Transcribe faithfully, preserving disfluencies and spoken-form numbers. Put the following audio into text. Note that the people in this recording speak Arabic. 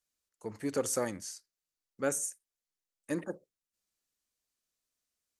كمبيوتر ساينس. بس انت